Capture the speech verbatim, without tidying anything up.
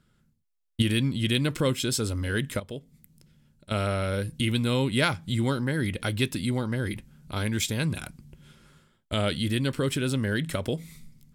You didn't you didn't approach this as a married couple, uh, even though, yeah, you weren't married. I get that you weren't married. I understand that. Uh, you didn't approach it as a married couple.